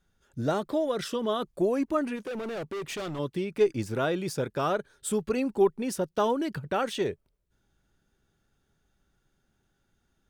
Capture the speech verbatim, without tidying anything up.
લાખો વર્ષોમાં કોઈ પણ રીતે મને અપેક્ષા નહોતી કે ઇઝરાયેલી સરકાર સુપ્રીમ કોર્ટની સત્તાઓને ઘટાડશે.